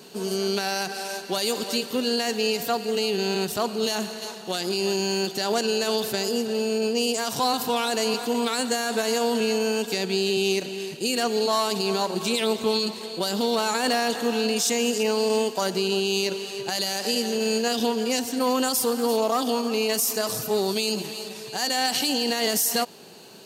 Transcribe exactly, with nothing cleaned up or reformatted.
ويؤتي كل ذي فضل فضله وإن تولوا فإني أخاف عليكم عذاب يوم كبير إلى الله مرجعكم وهو على كل شيء قدير ألا إنهم يثنون صدورهم ليستخفوا منه ألا حين يستخفون